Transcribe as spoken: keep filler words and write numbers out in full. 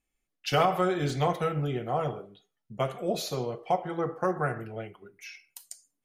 Java is not only an island, but also a popular programming language.